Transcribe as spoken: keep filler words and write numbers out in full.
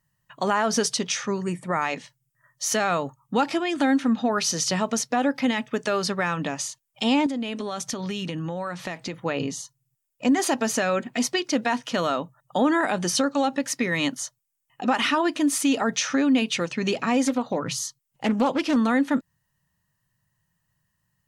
allows us to truly thrive. So, what can we learn from horses to help us better connect with those around us and enable us to lead in more effective ways? In this episode, I speak to Beth Killow, owner of the Circle Up Experience, about how we can see our true nature through the eyes of a horse and what we can learn from